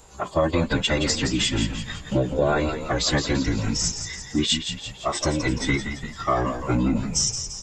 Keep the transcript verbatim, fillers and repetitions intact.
According to Chinese tradition, mogwai are certain demons which often inflict harm on humans.